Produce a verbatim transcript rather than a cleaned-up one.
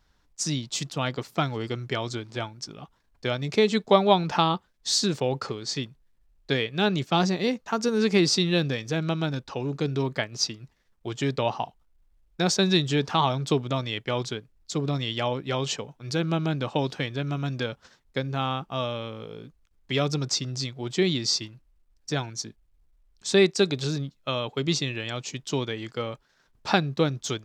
自己去抓一个范围跟标准这样子啦，对啊，你可以去观望它是否可信，对，那你发现诶它真的是可以信任的，你再慢慢的投入更多感情，我觉得都好。那甚至你觉得他好像做不到你的标准，做不到你的 要, 要求，你再慢慢的后退，你再慢慢的跟他呃不要这么亲近，我觉得也行，这样子。所以这个就是呃回避型人要去做的一个判断准